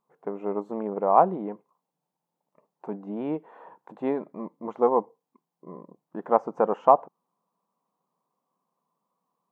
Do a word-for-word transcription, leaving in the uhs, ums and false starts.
ти вже розумів реалії, тоді, тоді можливо, якраз оце розшатування